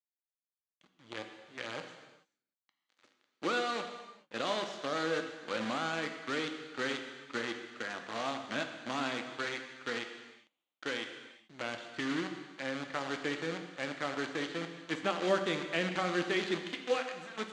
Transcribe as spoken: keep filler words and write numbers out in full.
Yeah, yes? Well, it all started when my great-great-great-grandpa met my great-great-great... Mash two, end conversation, end conversation. It's not working, end conversation. Keep what?